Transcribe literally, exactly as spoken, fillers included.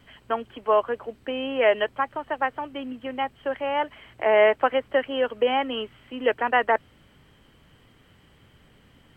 donc qui va regrouper euh, notre plan de conservation des milieux naturels, euh, foresterie urbaine et ainsi le plan d'adaptation